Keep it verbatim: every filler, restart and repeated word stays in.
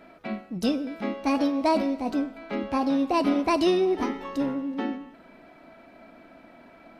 Do ba do ba do ba do ba do ba do ba do ba do.